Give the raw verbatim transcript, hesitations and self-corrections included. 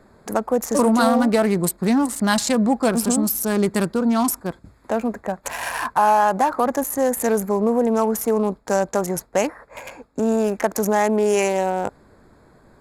това, което се случва... Романа на Георги Господинов, нашия Букър, uh-huh. всъщност литературния Оскар. Точно така. А, да, хората се, се развълнували много силно от а, този успех и, както знаем, и а,